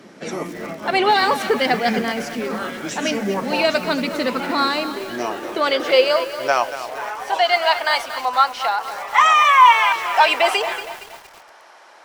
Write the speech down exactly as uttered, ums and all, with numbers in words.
I mean, what else could they have weaponized you? I mean, were you ever convicted of a crime? No. Thrown in jail? No. So they didn't recognize you from a mugshot? Are you busy?